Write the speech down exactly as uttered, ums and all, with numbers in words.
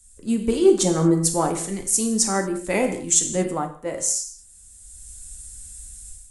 You be a gentleman's wife, and it seems hardly fair that you should live like this."